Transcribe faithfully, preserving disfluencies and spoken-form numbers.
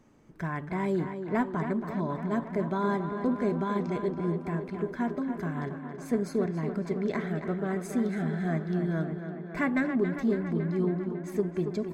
การได้ลาบปากน้ำของลาบไก่บ้านต้มไก่บ้านและอื่นๆตามที่ลูกค้าต้องการซึ่งส่วนหลายก็จะมีอาหารประมาณ สี่ถึงห้า อาหารเยืองถ้านางบุญเทียงบุญยุงซึ่งเป็นเจ้า